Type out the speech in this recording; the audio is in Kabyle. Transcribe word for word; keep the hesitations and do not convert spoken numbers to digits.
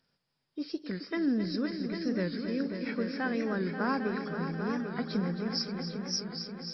Ifikelfan mzulen deg tudert-iw, iḥulfa i walebɛaḍ yeqbel-iyi akken ad d-yessu.